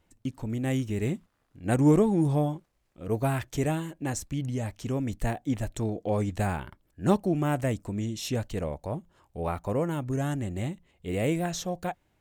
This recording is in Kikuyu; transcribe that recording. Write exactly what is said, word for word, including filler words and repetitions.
ikumi na igĩrĩ, naruo rũhuho rũgakĩra na speed ya kilomita ithatũ o ithaa. No kuma thaa ikũmi cia kĩroko gũgakorwo na mbura nene ĩrĩa ĩgacoka